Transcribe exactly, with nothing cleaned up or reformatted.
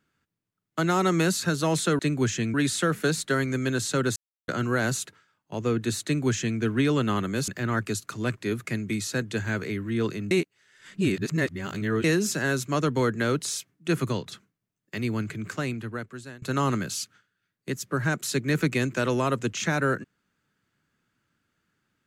Anonymous has also distinguishing resurfaced during the Minnesota unrest, although distinguishing the real Anonymous anarchist collective can be said to have a real indeed. Is, as Motherboard notes, difficult. Anyone can claim to represent Anonymous. It's perhaps significant that a lot of the chatter